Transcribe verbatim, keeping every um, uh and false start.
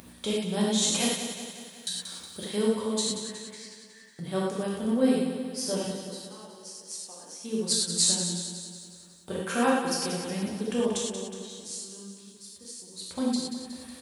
Jake managed to catch it, but Hale caught him and held the weapon away so that it was powerless as far as he was concerned. But a crowd was gathering at the door to which the saloon keeper's pistol was pointed,